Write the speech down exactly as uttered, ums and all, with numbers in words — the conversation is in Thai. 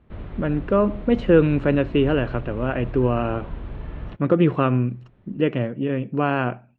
มันก็ไม่เชิงแฟนตาซีเท่าไหร่ครับแต่ว่าไอตัวมันก็มีความเรียกไงเรียกว่า